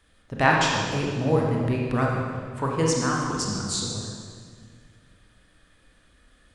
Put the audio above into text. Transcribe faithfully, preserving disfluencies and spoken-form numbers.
The bachelor ate more than Big Brother, for his mouth was not sore.